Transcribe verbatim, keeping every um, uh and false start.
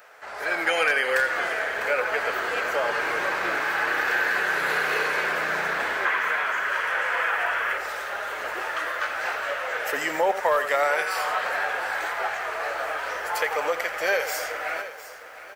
It isn't going anywhere. You gotta get the salt. For you Mopar guys, take a look at this.